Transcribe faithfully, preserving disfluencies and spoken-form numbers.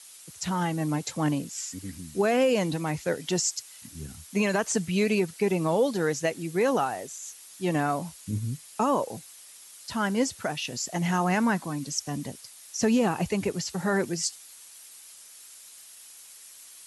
time in my twenties, mm-hmm. way into my thirties. Just, yeah. you know, that's the beauty of getting older, is that you realize, you know, mm-hmm. oh, time is precious, and how am I going to spend it? So yeah, I think it was for her, it was